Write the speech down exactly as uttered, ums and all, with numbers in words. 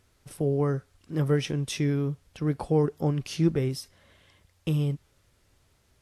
for version two to record on Cubase, and